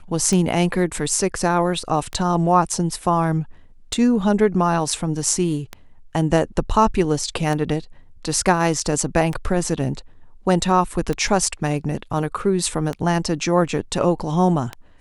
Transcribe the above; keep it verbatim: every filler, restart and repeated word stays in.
was seen anchored for six hours off Tom Watson's farm, two hundred miles from the sea, and that the populist candidate, disguised as a bank president, went off with a trust magnate on a cruise from Atlanta, Georgia to Oklahoma.